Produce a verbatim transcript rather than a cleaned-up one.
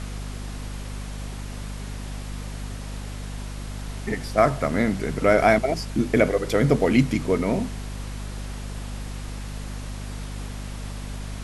Exactamente, pero a- además el aprovechamiento político, ¿no?